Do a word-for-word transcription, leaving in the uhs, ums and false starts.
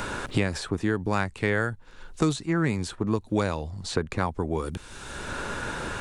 "Yes, with your black hair, those earrings would look well," said Cowperwood.